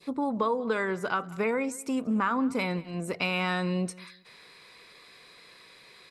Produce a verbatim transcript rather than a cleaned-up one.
multiple boulders up very steep mountains, and